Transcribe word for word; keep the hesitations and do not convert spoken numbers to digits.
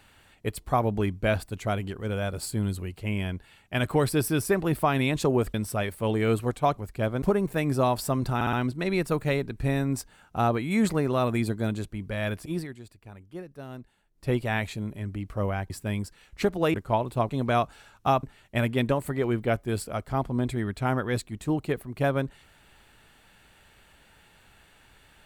it's probably best to try to get rid of that as soon as we can. And of course, this is Simply Financial with Insight Folios. We're talking with Kevin. Putting things off sometimes, maybe it's okay, it depends, uh, but usually a lot of these are going to just be bad. It's easier just to kind of get it done, take action, and be proactive. Things. Triple eight call to talking about. Uh, and again, don't forget we've got this uh, complimentary retirement rescue toolkit from Kevin.